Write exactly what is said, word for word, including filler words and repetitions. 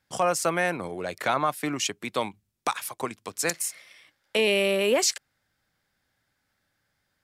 יכולה לסמן, או אולי כמה אפילו, שפתאום פאף, הכל התפוצץ? יש